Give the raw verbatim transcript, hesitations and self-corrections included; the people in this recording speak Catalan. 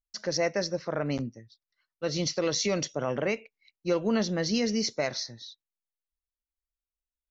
casetes de ferramentes, les instal·lacions per al reg i algunes masies disperses.